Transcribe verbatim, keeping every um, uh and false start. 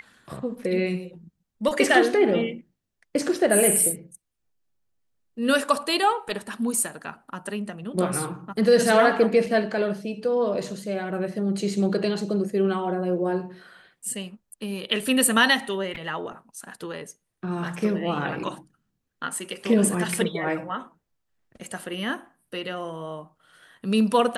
Jope. ¿Vos qué ¿Es tal? costero? Eh, ¿Es costera leche? no es costero, pero estás muy cerca, a treinta minutos Bueno, a entonces ahora que velocidad. empieza el calorcito, eso se agradece muchísimo. Que tengas que conducir una hora, da igual. Sí. Eh, el fin de semana estuve en el agua, o sea, estuve, Ah, qué estuve ahí en la guay. costa. Así que Qué estuvo, o sea, guay, está qué fría el guay. agua, está fría, pero me importa